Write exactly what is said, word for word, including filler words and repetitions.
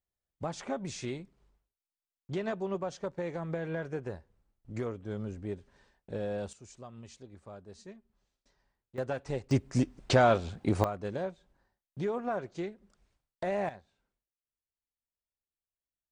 Başka bir şey, gene bunu başka peygamberlerde de gördüğümüz bir e, suçlanmışlık ifadesi ya da tehditkar ifadeler. Diyorlar ki eğer